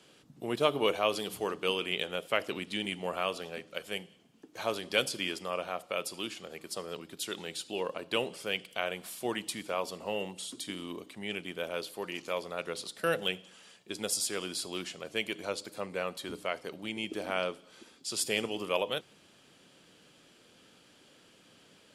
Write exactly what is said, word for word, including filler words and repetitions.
When we talk about housing affordability and the fact that we do need more housing, I, I think housing density is not a half-bad solution. I think it's something that we could certainly explore. I don't think adding forty-two thousand homes to a community that has forty-eight thousand addresses currently is necessarily the solution. I think it has to come down to the fact that we need to have sustainable development.